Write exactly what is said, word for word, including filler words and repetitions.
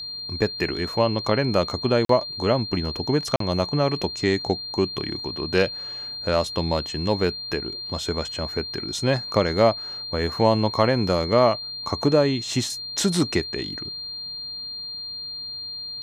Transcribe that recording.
ベッテル エフワン のカレンダー拡大はグランプリの特別感がなくなると警告ということで、アストンマーチンのベッテル、まあ、セバスチャン・フェッテルですね、彼が エフワン のカレンダーが拡大し続けている